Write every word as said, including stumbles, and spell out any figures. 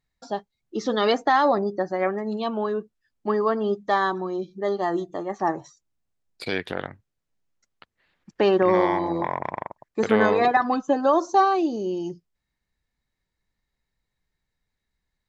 y su novia estaba bonita, o sea, era una niña muy, muy bonita, muy delgadita, ya sabes, Sí, claro. No, pero que su novia pero era muy celosa y,